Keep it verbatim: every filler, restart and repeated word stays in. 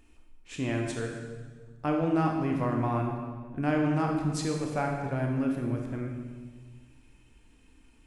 She answered, I will not leave Armand, and I will not conceal the fact that I am living with him.